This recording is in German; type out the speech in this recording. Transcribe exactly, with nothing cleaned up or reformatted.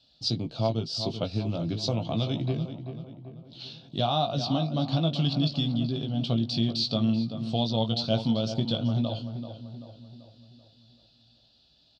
Kabels zu verhindern. Gibt's da noch andere Ideen? Ja, also ich meine, man kann natürlich nicht gegen jede Eventualität dann Vorsorge treffen, weil es geht ja immerhin auch